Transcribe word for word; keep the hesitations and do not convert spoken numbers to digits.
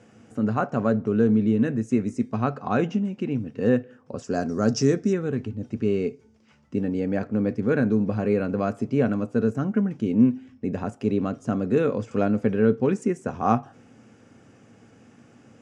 සඳහා තවත් ඩොලර් මිලියන දෙසිය විසිපහක් ආයෝජනය කිරීමට ඕස්ට්‍රේලියානු රජය පියවර ගෙන තිබේ. දින නියමයක් නොමැතිව රැඳුම් බහරේ රඳවා සිටි අනවසර සංක්‍රමණකින් නිදහස් කිරීමත් සමග ඕස්ට්‍රේලියානු ෆෙඩරල් පොලිසිය සහ